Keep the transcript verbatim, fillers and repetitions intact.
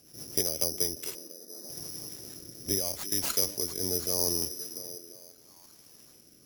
you know, I don't think the off-speed stuff was in the zone